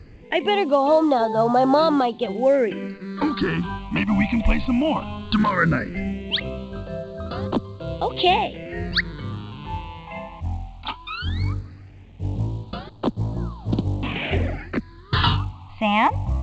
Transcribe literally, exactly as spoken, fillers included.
I better go home now, though. My mom might get worried. Okay, maybe we can play some more tomorrow night. Okay. Sam?